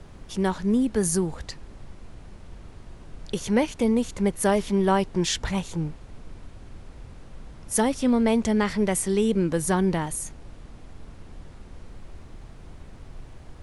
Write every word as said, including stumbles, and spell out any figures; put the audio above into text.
ich noch nie besucht. Ich möchte nicht mit solchen Leuten sprechen. Solche Momente machen das Leben besonders.